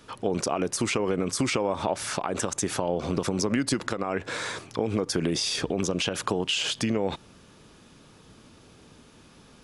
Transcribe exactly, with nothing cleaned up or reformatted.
und alle Zuschauerinnen und Zuschauer auf Eintracht T V und auf unserem YouTube-Kanal und natürlich unseren Chefcoach Dino.